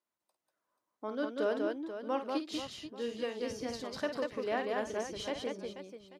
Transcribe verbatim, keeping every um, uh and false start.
En automne, Mollkirch devient une destination très populaire grâce à ses châtaigniers.